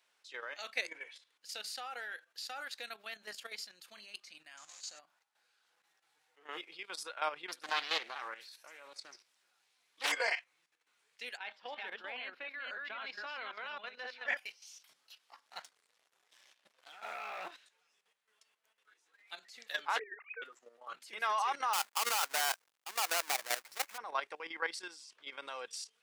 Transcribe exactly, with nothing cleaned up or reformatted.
You're right. Okay, so Sauter, Sauter's gonna win this race in twenty eighteen now. So mm-hmm. he, he was the oh he was the one winning that race. Oh yeah, that's him. Look at that, dude! I told you, Ryan Figure or Johnny Sauter were gonna win this race. uh, I'm too. I, you know, I'm not. I'm not that. I'm not that mad about it because I kind of like the way he races, even though it's